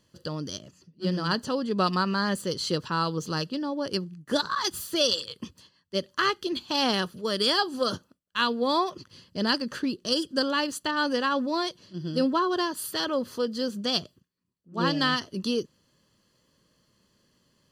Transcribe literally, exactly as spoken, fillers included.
on that. You mm-hmm. know, I told you about my mindset shift, how I was like, you know what, if God said that I can have whatever I want and I could create the lifestyle that I want, mm-hmm. then why would I settle for just that? Why yeah. not get